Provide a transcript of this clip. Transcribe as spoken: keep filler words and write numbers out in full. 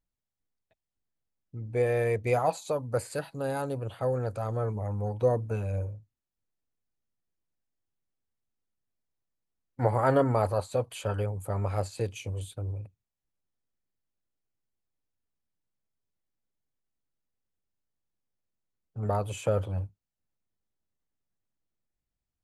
ب- بيعصب، بس احنا يعني بنحاول نتعامل مع الموضوع ب... ما هو انا ما اتعصبتش عليهم فما حسيتش بالذنب. بعد الشر يعني.